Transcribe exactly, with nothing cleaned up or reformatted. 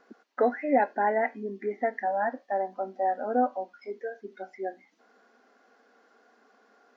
Coge la pala y empieza a cavar para encontrar oro, objetos y pociones.